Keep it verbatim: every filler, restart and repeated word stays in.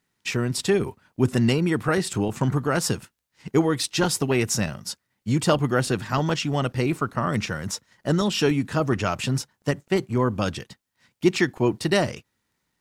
insurance too, with the Name Your Price tool from Progressive. It works just the way it sounds. You tell Progressive how much you want to pay for car insurance, and they'll show you coverage options that fit your budget. Get your quote today